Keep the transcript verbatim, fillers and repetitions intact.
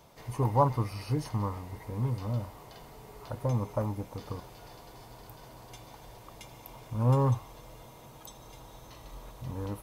Еще в ванту сжечь, может быть, я не знаю. Хотя мы там где-то тут. Ну,